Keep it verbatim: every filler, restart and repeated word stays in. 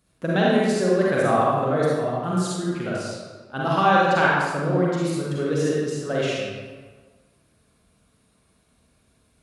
The men who distill liquors are, for the most part, unscrupulous, and the higher the tax, the more inducement to illicit distillation.